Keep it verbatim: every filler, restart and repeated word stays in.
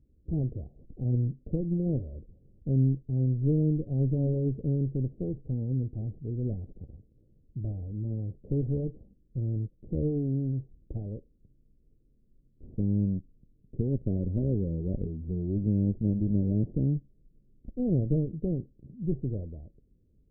podcast. I'm Craig Moorhead, and I'm joined, as always, and for the first time, and possibly the last time, by my co-host and co-pilot, Sean Terrified Harlow. What was the reason that's going to be my last time? Oh, no, don't, don't disregard that.